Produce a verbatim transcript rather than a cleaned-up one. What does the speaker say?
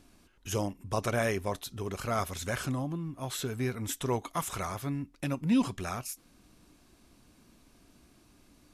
Zo'n batterij wordt door de gravers weggenomen als ze weer een strook afgraven en opnieuw geplaatst